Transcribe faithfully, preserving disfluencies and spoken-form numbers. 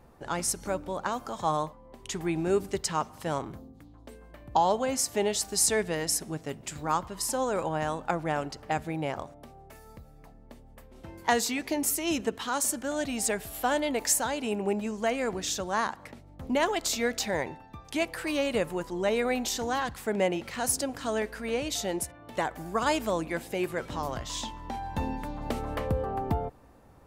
isopropyl alcohol to remove the top film. Always finish the service with a drop of solar oil around every nail. As you can see, the possibilities are fun and exciting when you layer with shellac. Now it's your turn. Get creative with layering shellac for many custom color creations that rival your favorite polish.